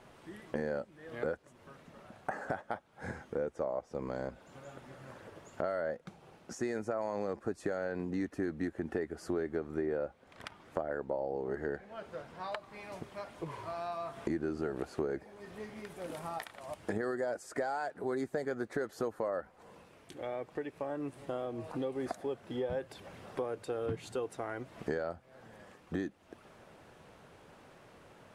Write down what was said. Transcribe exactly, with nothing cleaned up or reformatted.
Yeah, that's, that's awesome, man. Alright, seeing as how I'm going to put you on YouTube, you can take a swig of the uh, Fireball over here. You deserve a swig. And here we got Scott. What do you think of the trip so far? Uh, pretty fun. Um, nobody's flipped yet, but uh, there's still time. Yeah. Did